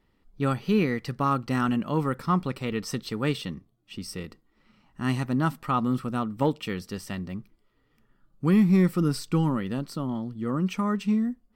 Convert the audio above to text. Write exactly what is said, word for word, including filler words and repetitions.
"You're here to bog down an overcomplicated situation," she said. "I have enough problems without vultures descending." "We're here for the story, that's all. You're in charge here?"